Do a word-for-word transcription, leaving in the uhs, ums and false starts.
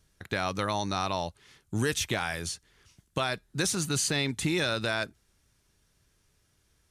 out. They're all not all rich guys. But this is the same Tia that